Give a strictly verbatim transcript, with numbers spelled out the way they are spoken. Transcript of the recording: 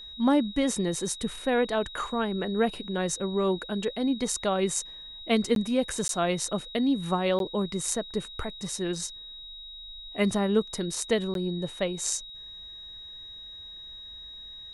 My business is to ferret out crime and recognize a rogue under any disguise and in the exercise of any vile or deceptive practices. And I looked him steadily in the face.